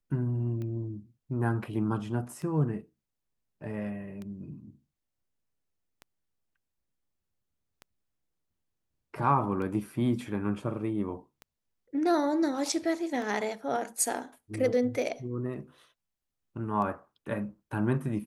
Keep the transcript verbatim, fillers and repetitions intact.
Mm, neanche l'immaginazione. Ehm, cavolo, è difficile, non ci arrivo. No, no, ci puoi arrivare, forza, credo in te. Innovazione. No, è, è talmente difficile.